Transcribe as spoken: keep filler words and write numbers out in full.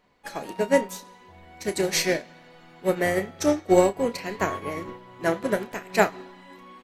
考一个问题，这就是我们中国共产党人能不能打仗？